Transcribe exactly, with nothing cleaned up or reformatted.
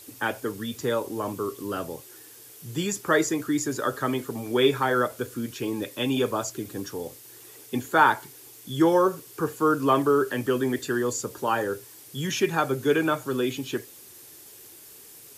at the retail lumber level. These price increases are coming from way higher up the food chain than any of us can control. In fact, your preferred lumber and building materials supplier, you should have a good enough relationship